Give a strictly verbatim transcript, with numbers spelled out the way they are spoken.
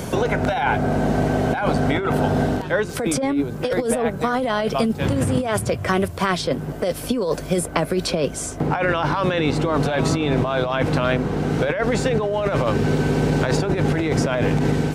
But look at that. That was beautiful. There's For Tim, was it was a wide-eyed, enthusiastic kind of passion that fueled his every chase. I don't know how many storms I've seen in my lifetime, but every single one of them, I still get pretty excited.